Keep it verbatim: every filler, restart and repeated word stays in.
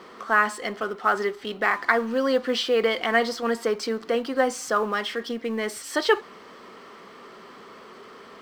class and for the positive feedback. I really appreciate it, and I just want to say too, thank you guys so much for keeping this such a